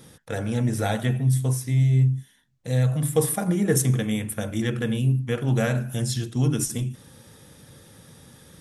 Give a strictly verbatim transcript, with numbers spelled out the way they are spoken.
Pra mim, amizade é como se fosse, é como se fosse família, assim, pra mim. Família, pra mim, em primeiro lugar, antes de tudo, assim.